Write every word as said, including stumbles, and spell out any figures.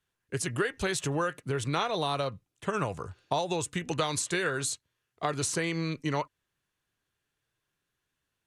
It's a great place to work. There's not a lot of turnover. All those people downstairs are the same, you know,